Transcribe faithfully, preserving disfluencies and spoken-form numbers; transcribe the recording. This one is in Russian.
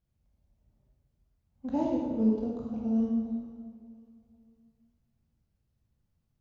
гарик бульдог харламов